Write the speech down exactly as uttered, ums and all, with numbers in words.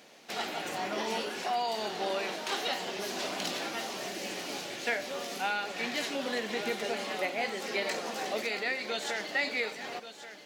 Oh boy. Sir, uh, can you just move a little bit here because the head is getting... Okay, there you go, sir. Thank you.